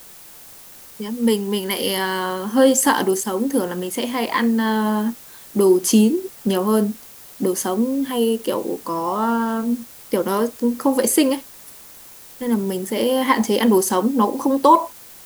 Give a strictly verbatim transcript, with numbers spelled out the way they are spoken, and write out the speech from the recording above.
Thế mình mình lại ờ, hơi sợ đồ sống, thường là mình sẽ hay ăn ờ, đồ chín nhiều hơn. Đồ sống hay kiểu có ờ, kiểu nó không vệ sinh ấy, nên là mình sẽ hạn chế ăn đồ sống, nó cũng không tốt.